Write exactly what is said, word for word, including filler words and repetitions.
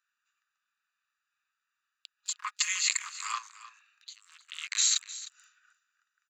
смотреть канал киномикс.